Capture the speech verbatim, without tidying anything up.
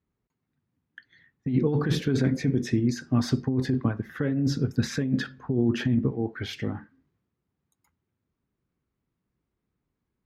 The orchestra's activities are supported by the Friends of the Saint Paul Chamber Orchestra.